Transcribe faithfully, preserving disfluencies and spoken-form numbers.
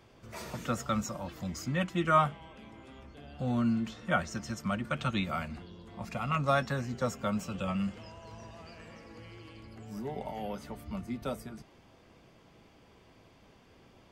ob das Ganze auch funktioniert wieder. Und ja, ich setze jetzt mal die Batterie ein. Auf der anderen Seite sieht das Ganze dann so aus. Ich hoffe, man sieht das jetzt.